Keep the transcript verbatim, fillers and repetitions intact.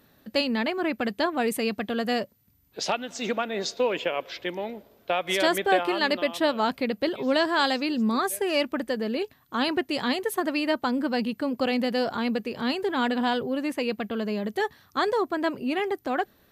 நடைமுறைப்படுத்த வழி செய்யப்பட்டுள்ளது. ஸ்ட்ராஸ்பர்கில் நடைபெற்ற வாக்கெடுப்பில் உலக அளவில் மாசு ஏற்படுத்துதலில் ஐம்பத்தி ஐந்து சதவீத பங்கு வகிக்கும் குறைந்தது ஐம்பத்தி ஐந்து நாடுகளால் உறுதி செய்யப்பட்டுள்ளதை அடுத்து அந்த ஒப்பந்தம் இரண்டு தொடர்